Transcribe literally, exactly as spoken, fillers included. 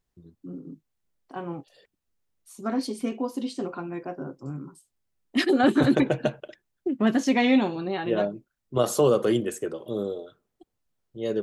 うん、あの素晴らしい成功する人の考え方だと思います。私が言うのもね、あれだ。いや、まあそうだといいんですけど。うん、いや、で